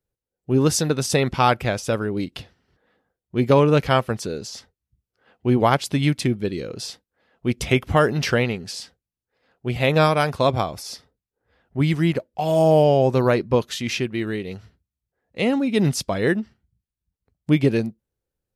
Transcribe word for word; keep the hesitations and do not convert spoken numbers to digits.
We listen to the same podcasts every week. We go to the conferences. We watch the YouTube videos. We take part in trainings. We hang out on Clubhouse. We read all the right books you should be reading. And we get inspired. We get in,